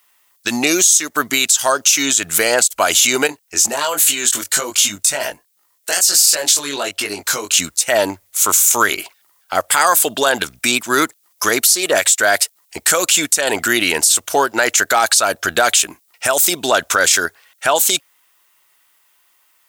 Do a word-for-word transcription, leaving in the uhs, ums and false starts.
The new SuperBeets Heart Chews Advanced by Human is now infused with Co Q ten. That's essentially like getting Co Q ten for free. Our powerful blend of beetroot, grapeseed extract, and Co Q ten ingredients support nitric oxide production, healthy blood pressure, healthy